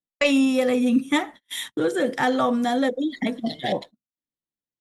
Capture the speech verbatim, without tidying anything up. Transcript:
ปีอะไรอย่างเงี้ยรู้สึกอารมณ์นั้นเลยไม่อยากให้เขาตก